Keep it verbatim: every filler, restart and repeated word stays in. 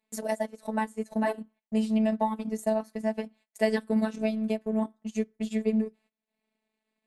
ouais, ça fait trop mal, c'est trop mal, mais je n'ai même pas envie de savoir ce que ça fait. C'est-à-dire que moi, je vois une guêpe au loin, je, je vais me